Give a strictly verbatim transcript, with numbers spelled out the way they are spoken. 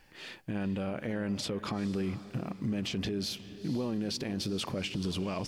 And uh, Aaron so kindly uh, mentioned his willingness to answer those questions as well.